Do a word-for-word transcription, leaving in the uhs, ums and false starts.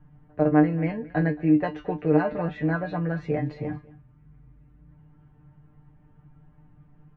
permanentment en activitats culturals relacionades amb la ciència.